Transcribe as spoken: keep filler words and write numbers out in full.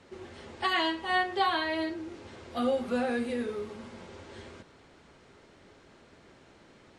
and dying over you.